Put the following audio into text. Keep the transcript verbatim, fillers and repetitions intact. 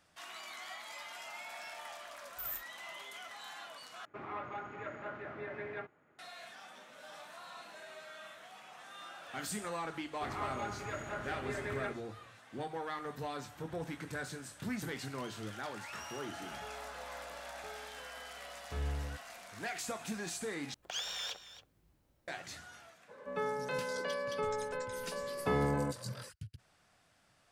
I've seen a lot of beatbox battles. That was incredible. One more round of applause for both the contestants. Please make some noise for them. That was crazy. Next up to the stage.